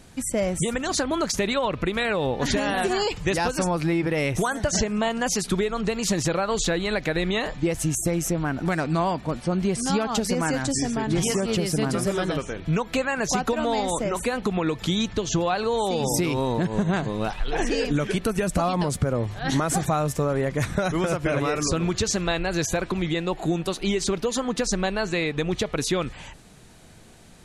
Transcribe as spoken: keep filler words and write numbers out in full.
Dices. Bienvenidos al mundo exterior, primero. O sea, sí. después ya somos de... libres. ¿Cuántas semanas estuvieron Dennis encerrados ahí en la academia? dieciséis semanas. Bueno, no, son dieciocho no, semanas. dieciocho semanas. dieciocho, dieciocho semanas. semanas. No quedan así Cuatro como meses. No quedan como loquitos o algo. Sí. sí. O, o, o, sí. Loquitos ya estábamos, pero más zafados todavía. Fuimos a firmarlo. Son muchas semanas de estar conviviendo juntos y sobre todo son muchas semanas de, de mucha presión.